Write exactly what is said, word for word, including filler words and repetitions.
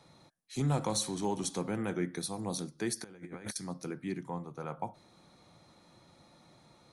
Hinnakasvu soodustab ennekõike sarnaselt teistelegi väiksematele piirkondadele pakkumise kasv.